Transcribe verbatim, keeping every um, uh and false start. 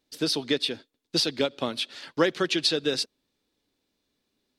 This will get you. This is a gut punch. Ray Pritchard said this.